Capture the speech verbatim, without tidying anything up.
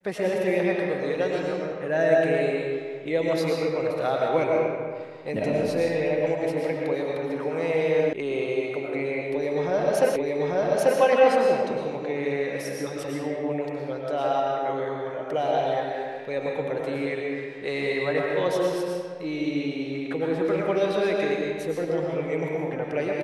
especial este viaje que cuando yo era niño era de que íbamos siempre cuando estaba mi abuelo. Entonces era como que siempre podíamos compartir con él, eh, como que podíamos hacer, podíamos hacer varias cosas juntos, como que los desayunos, nos levantábamos, luego íbamos a la playa, podíamos compartir eh, varias cosas y como que siempre recuerdo eso de que siempre nos reuníamos como que en la playa.